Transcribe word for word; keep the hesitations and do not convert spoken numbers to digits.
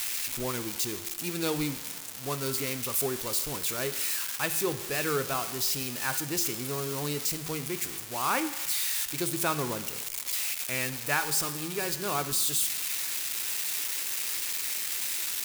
one or week two, even though we won those games by forty plus points, right? I feel better about this team after this game, even though it was only a ten-point victory. Why? Because we found the run game. And that was something, and you guys know, I was just